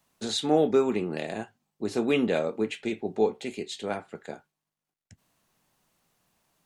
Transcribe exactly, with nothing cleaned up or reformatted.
There's a small building there with a window at which people bought tickets to Africa.